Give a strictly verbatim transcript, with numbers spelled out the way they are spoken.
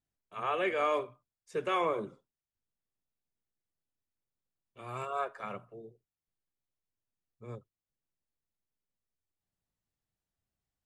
Ah, legal. Você tá onde? Ah, cara, pô. Ah,